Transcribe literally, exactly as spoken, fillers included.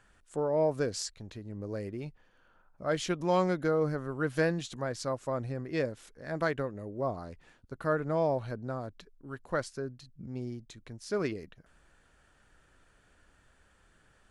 For all this, continued Milady, I should long ago have revenged myself on him if, and I don't know why, the Cardinal had not requested me to conciliate him.